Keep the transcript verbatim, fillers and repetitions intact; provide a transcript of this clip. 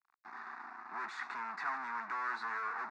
Which, can you tell me when doors are open?